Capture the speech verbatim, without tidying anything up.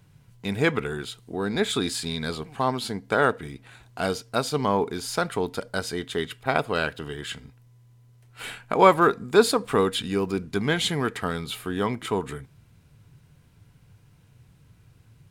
Inhibitors were initially seen as a promising therapy as S M O is central to S H H pathway activation. However, this approach yielded diminishing returns for young children.